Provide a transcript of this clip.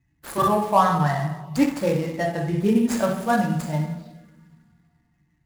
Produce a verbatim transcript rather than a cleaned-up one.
Fertile farmland dictated that the beginnings of Flemington